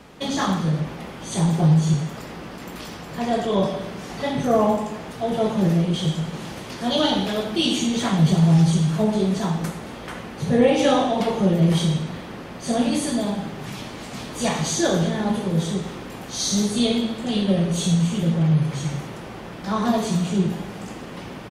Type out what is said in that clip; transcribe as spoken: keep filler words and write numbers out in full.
天上的相关性，它叫做 temporal autocorrelation。那另外有一个地区上的相关性，空间上的 spatial autocorrelation。什么意思呢？假设我现在要做的是时间跟一个人情绪的关联性，然后他的情绪